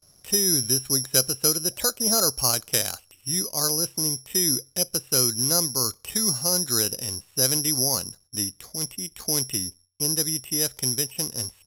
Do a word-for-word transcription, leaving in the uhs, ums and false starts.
To this week's episode of the Turkey Hunter Podcast. You are listening to episode number two hundred seventy-one, the twenty twenty N W T F Convention and